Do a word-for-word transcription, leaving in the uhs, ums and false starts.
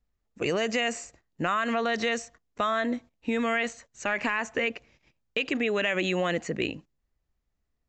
religious, non-religious, fun, humorous, sarcastic. It can be whatever you want it to be.